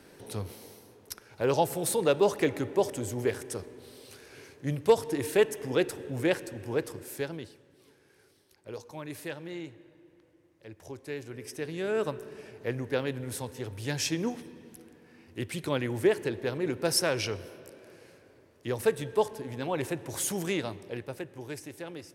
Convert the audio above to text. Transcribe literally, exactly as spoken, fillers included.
Alors enfonçons d'abord quelques portes ouvertes. Une porte est faite pour être ouverte ou pour être fermée. Alors quand elle est fermée, elle protège de l'extérieur, elle nous permet de nous sentir bien chez nous, et puis quand elle est ouverte, elle permet le passage. Et en fait, une porte, évidemment, elle est faite pour s'ouvrir, elle n'est pas faite pour rester fermée.